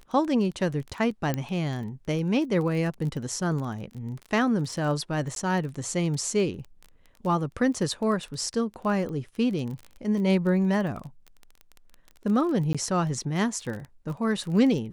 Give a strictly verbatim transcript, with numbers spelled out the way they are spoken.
Holding each other tight by the hand, they made their way up into the sunlight and found themselves by the side of the same sea, while the prince's horse was still quietly feeding in the neighboring meadow. The moment he saw his master, the horse whinnied